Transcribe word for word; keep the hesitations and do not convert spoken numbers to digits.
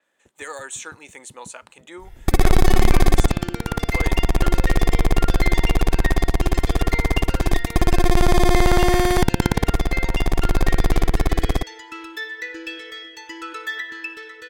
There are certainly things Millsap can do,